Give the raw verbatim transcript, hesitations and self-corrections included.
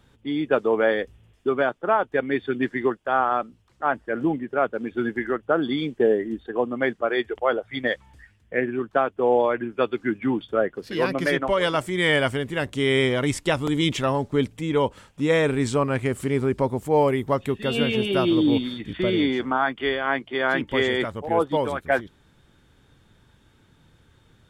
partita dove, dove a tratti ha messo in difficoltà, anzi a lunghi tratti ha messo in difficoltà l'Inter. Secondo me il pareggio poi alla fine è il risultato, è il risultato più giusto, ecco. Sì, anche me se non... poi alla fine la Fiorentina ha anche rischiato di vincere con quel tiro di Harrison che è finito di poco fuori, qualche sì, occasione c'è stato dopo il sì, pareggio. Ma anche anche sì, anche poi c'è stato più Esposito, cal... sì.